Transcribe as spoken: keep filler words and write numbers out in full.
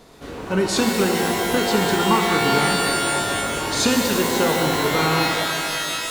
And it simply fits into the muzzle of the gun, centres itself into the barrel,